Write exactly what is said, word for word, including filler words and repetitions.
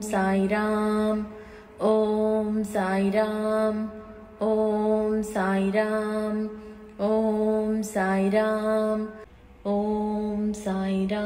Sai Ram, Om Sai Ram, Om Sai Ram, Om Sai Ram, Om Sai Ram.